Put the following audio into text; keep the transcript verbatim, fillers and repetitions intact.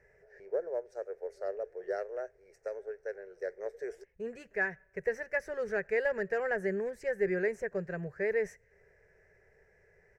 Y bueno, vamos a reforzarla, apoyarla y estamos ahorita en el diagnóstico. Indica que tras el caso Luz Raquel aumentaron las denuncias de violencia contra mujeres.